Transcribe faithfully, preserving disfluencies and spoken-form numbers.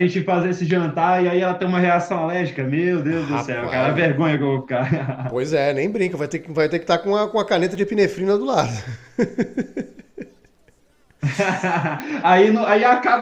gente fazer esse jantar e aí ela tem uma reação alérgica. Meu Deus do céu, cara, a vergonha que eu vou ficar. Pois é, nem brinca, vai ter que, vai ter que estar com a, com a caneta de epinefrina do lado. aí, aí acaba